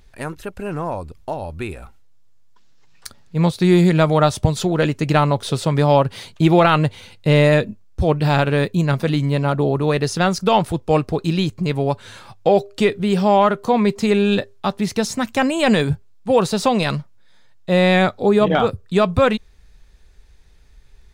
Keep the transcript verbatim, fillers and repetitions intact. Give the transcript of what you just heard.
Entreprenad A B. Vi måste ju hylla våra sponsorer lite grann också, som vi har i våran eh, podd här innanför linjerna då. Då är det svensk damfotboll på elitnivå. Och vi har kommit till att vi ska snacka ner nu vårsäsongen. Eh, och jag, ja. b- jag börjar...